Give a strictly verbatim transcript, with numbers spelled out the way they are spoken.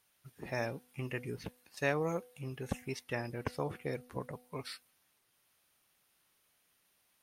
have introduced several industry-standard software protocols.